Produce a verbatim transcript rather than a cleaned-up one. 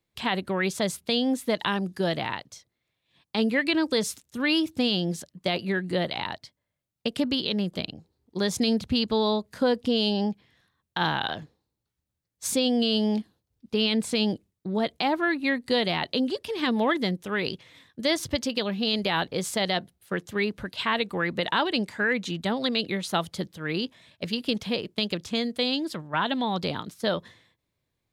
category says things that I'm good at. And you're going to list three things that you're good at. It could be anything. Listening to people, cooking, uh, singing, dancing, whatever you're good at. And you can have more than three. This particular handout is set up for three per category, but I would encourage you, don't limit yourself to three. If you can take, think of ten things, write them all down. So